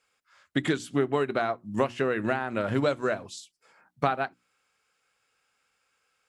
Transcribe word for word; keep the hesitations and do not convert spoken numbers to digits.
because we're worried about Russia, Iran, or whoever else. Bad